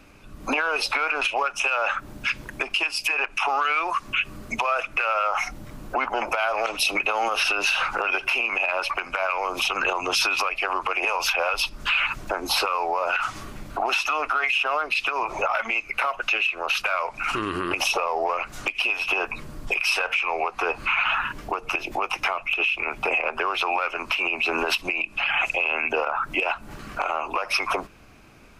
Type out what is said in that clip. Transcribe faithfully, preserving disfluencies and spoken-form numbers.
near as good as what uh, the kids did at Peru, but uh, we've been battling some illnesses, or the team has been battling some illnesses like everybody else has. And so uh, it was still a great showing. Still, I mean, the competition was stout. Mm-hmm. And so uh, the kids did exceptional with the with the with the competition that they had. There was eleven teams in this meet, and uh, yeah, uh, Lexington